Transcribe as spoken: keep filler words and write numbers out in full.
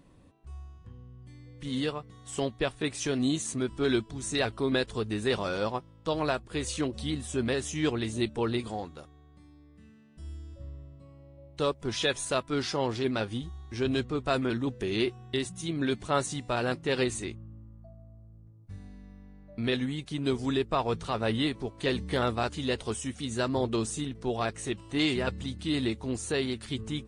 Pire, son perfectionnisme peut le pousser à commettre des erreurs, tant la pression qu'il se met sur les épaules est grande. Top Chef, ça peut changer ma vie, je ne peux pas me louper, estime le principal intéressé. Mais lui qui ne voulait pas retravailler pour quelqu'un va-t-il être suffisamment docile pour accepter et appliquer les conseils et critiques